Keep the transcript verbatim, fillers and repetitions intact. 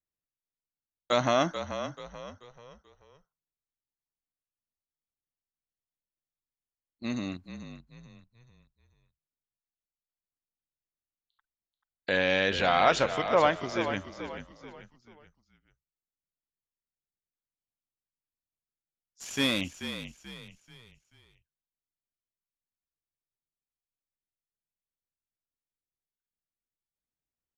Aham. Uhum. É, já, já fui pra lá, inclusive. Sim.